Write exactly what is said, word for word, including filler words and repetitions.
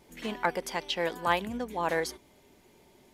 European architecture lining the waters